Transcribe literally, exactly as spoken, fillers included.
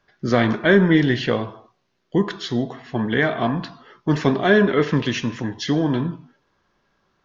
Sein allmählicher Rückzug vom Lehramt und von allen öffentlichen Funktionen